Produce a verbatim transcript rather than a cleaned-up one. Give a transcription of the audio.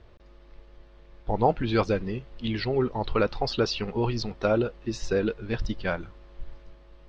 Pendant plusieurs années, il jongle entre la translation horizontale et celle verticale.